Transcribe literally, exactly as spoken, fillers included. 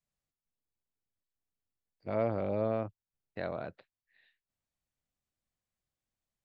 ओहो, क्या बात।